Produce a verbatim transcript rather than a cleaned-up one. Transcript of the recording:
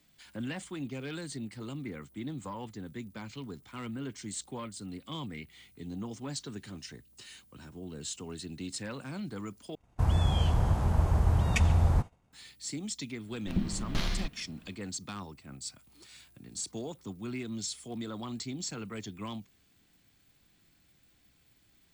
And left-wing guerrillas in Colombia have been involved in a big battle with paramilitary squads and the army in the northwest of the country. We'll have all those stories in detail, and a report seems to give women some protection against bowel cancer. And in sport, the Williams Formula One team celebrate a Grand